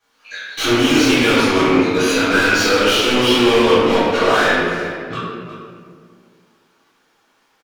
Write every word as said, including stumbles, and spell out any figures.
Zumindest die Personen Samantha Stossel und Bob Bryant.